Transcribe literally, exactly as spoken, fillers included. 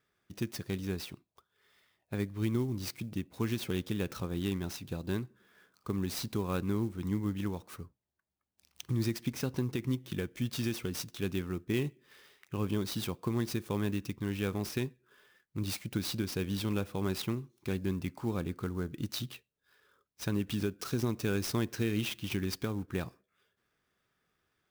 de ses réalisations. Avec Bruno, on discute des projets sur lesquels il a travaillé à Immersive Garden, comme le site Orano ou The New Mobile Workflow. Il nous explique certaines techniques qu'il a pu utiliser sur les sites qu'il a développés. Il revient aussi sur comment il s'est formé à des technologies avancées. On discute aussi de sa vision de la formation, car il donne des cours à l'école web éthique. C'est un épisode très intéressant et très riche qui, je l'espère, vous plaira.